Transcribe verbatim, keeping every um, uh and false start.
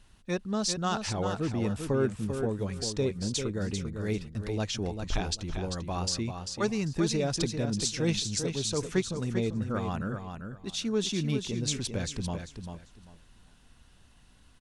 It must not, however, be inferred from the foregoing statements regarding the great intellectual capacity of Laura Bassi, or the enthusiastic demonstrations that were so frequently made in her honor, that she was unique in this respect among